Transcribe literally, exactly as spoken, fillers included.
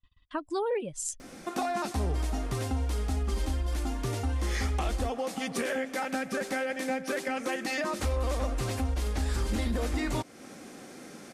How glorious! Hata wakicheka nacheka, yani nacheka zaidi yako.